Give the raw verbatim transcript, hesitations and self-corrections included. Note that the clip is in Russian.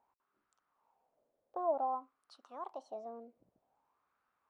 Пуаро, четвертый сезон.